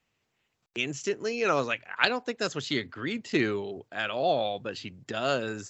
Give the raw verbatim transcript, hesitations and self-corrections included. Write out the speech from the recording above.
instantly. And I was like, I don't think that's what she agreed to at all, but she does.